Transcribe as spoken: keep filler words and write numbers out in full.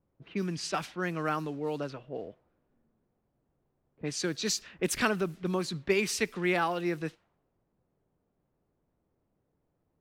of human suffering around the world as a whole. Okay, so it's just, it's kind of the, the most basic reality of the